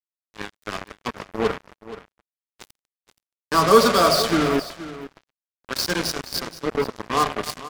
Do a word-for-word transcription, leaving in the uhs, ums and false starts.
Now, those of us who are citizens of liberal democracy